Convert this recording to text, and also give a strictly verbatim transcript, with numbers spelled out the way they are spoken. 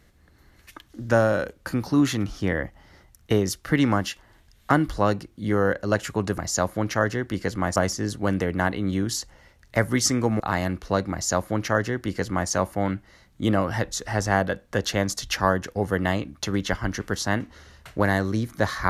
The conclusion here is pretty much unplug your electrical device, cell phone charger, because my devices, when they're not in use, every single morning I unplug my cell phone charger because my cell phone, you know, has, has had the chance to charge overnight to reach one hundred percent. When I leave the house,